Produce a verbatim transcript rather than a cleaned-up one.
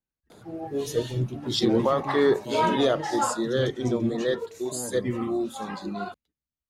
Je crois que je lui apprécierais une omelette aux cèpes pour son dîner.